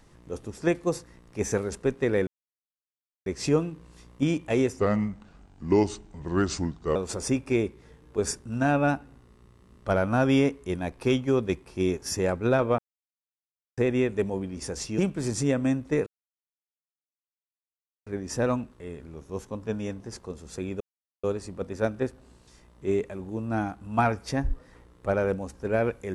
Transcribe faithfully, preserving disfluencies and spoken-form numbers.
los tuxtlecos, que se respete la elección, y ahí están los resultados. Así que, pues nada para nadie en aquello de que se hablaba de serie de movilización. Simple y sencillamente realizaron eh, los dos contendientes con sus seguidores, simpatizantes, eh, alguna marcha para demostrar el